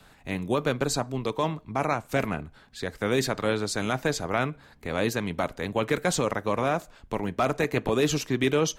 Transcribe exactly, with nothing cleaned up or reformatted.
en webempresa.com barra Fernan. Si accedéis a través de ese enlace sabrán que vais de mi parte. En cualquier caso, recordad por mi parte que podéis suscribiros